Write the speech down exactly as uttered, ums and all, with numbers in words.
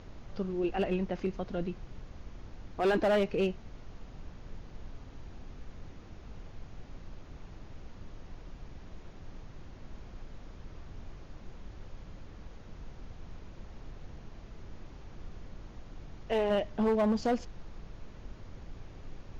والقلق اللي انت فيه الفتره دي، ولا انت رايك ايه؟ آه هو مسلسل